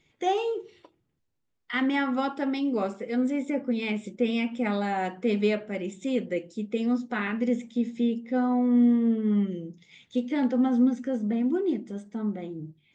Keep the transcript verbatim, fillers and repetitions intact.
Tem. A minha avó também gosta. Eu não sei se você conhece, tem aquela T V Aparecida que tem uns padres que ficam, que cantam umas músicas bem bonitas também.